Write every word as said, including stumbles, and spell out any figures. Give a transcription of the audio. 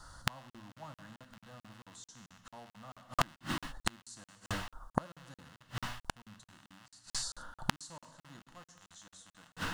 while we were wondering up and down the little street called Knott Creek, Abe said, right up there, pointing to the east, we saw a covey of partridges yesterday.